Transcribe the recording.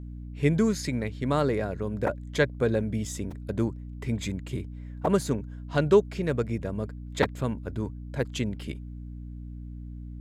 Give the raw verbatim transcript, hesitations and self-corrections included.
ꯍꯤꯟꯗꯨꯁꯤꯡꯅ ꯍꯤꯃꯥꯂꯌꯥꯔꯣꯝꯗ ꯆꯠꯄ ꯂꯝꯕꯤꯁꯤꯡ ꯑꯗꯨ ꯊꯤꯡꯖꯤꯟꯈꯤ ꯑꯃꯁꯨꯡ ꯍꯟꯗꯣꯛꯈꯤꯅꯕꯒꯤꯗꯃꯛ ꯆꯠꯐꯝ ꯑꯗꯨ ꯊꯠꯆꯤꯟꯈꯤ꯫